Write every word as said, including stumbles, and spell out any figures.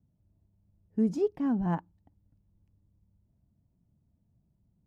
藤川